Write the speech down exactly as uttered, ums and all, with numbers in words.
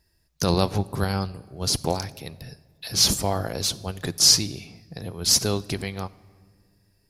The level ground was blackened as far as one could see, and it was still giving up.